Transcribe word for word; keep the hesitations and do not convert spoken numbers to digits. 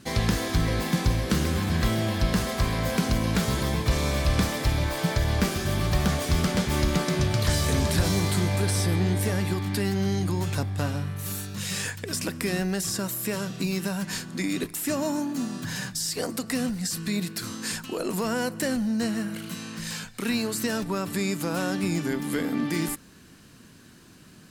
Yo tengo la paz, es la que me sacia y da dirección. Siento que mi espíritu vuelvo a tener ríos de agua viva y de bendición.